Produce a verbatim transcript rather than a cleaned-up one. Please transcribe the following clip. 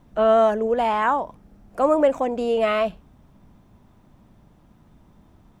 เออรู้แล้วก็มึงเป็นคนดีไง